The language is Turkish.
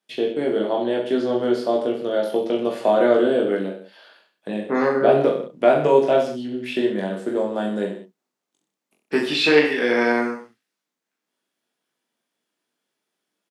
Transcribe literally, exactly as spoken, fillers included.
Şey yapıyor ya, böyle hamle yapacağı zaman böyle sağ tarafında veya sol tarafında fare arıyor ya böyle. Hani ben de Hımm. ben de o tarz gibi bir şeyim yani. Full online'dayım. Peki şey, eee